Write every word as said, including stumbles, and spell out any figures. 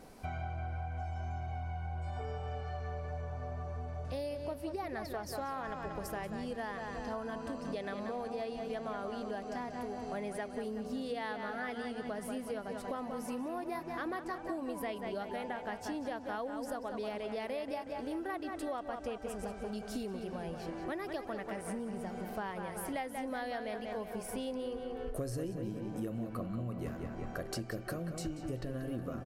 E, kwa vijana swaswa wanapokosa ajira, utaona tu kijana mmoja hivi ama wawili watatu wanaweza kuingia mahali hivi kwa zizi wakachukua mbuzi moja ama hata kumi zaidi, wakaenda wakachinja wakauza kwa bei reja reja, ili mradi tu wapate pesa za kujikimu kimaisha. Wanawake wako na kazi nyingi za kufanya, si lazima awe ameandika ofisini. Kwa zaidi ya mwaka mmoja katika kaunti ya Tana River,